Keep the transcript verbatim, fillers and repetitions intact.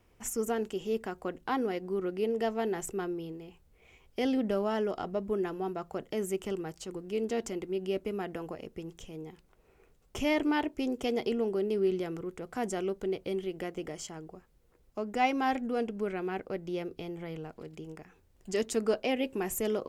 Susan Kihika kod Anne Waiguru gin gavanas ma mine. Eliud Owalo, Ababu Namwamba kod Ezekiel Machogu gin jotend migepe madongo e piny Kenya. Ker mar piny Kenya iluongo ni William Ruto ka jalupne en Rigathi Gachagua. Ogai mar duond bura mar O D M en Raila Odinga. Jotugo Eric Marcelo